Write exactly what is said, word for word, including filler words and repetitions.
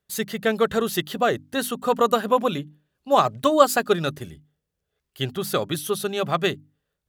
ଶିକ୍ଷିକାଙ୍କଠାରୁ ଶିଖିବା ଏତେ ସୁଖପ୍ରଦ ହେବ ବୋଲି ମୁଁ ଆଦୌ ଆଶା କରିନଥିଲି, କିନ୍ତୁ ସେ ଅବିଶ୍ୱସନୀୟ ଭାବେ